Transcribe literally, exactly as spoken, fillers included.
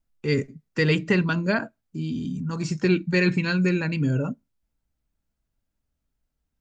Eh, te leíste el manga y no quisiste el- ver el final del anime, ¿verdad?